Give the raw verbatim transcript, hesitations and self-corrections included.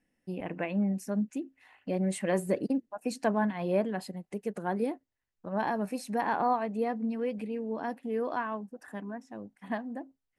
أربعين سنتي، يعني مش ملزقين. مفيش طبعا عيال عشان التيكت غالية، فبقى مفيش بقى اقعد يا ابني واجري واكل يقع وفوت خربشة والكلام ده.